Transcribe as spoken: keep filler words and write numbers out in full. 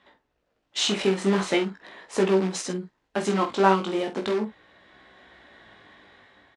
"She fears nothing," said Ormiston, as he knocked loudly at the door.